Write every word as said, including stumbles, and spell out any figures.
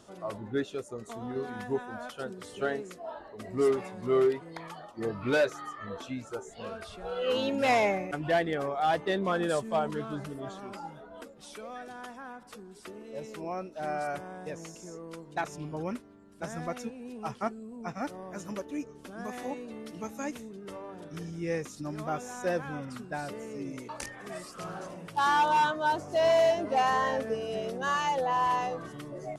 I'll be gracious unto you. You go from strength to strength, from glory to glory. You're blessed in Jesus' name. Amen. I'm Daniel. I attend Mountain of Fire Miracles Ministries. That's one. Uh, yes, that's number one. That's number two. Uh huh. Uh huh. That's number three. Number four. Number five. Yes, number seven. That's it. Power must change in my life.